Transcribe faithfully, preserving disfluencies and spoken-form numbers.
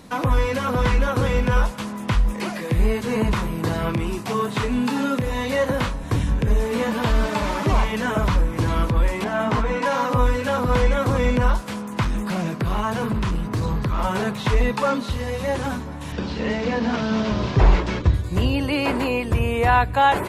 నీలి నీలి ఆకాశ